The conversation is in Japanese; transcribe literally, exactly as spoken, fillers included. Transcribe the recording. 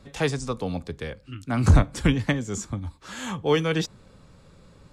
大切だと思ってて、うん、なんかとりあえずそのお祈り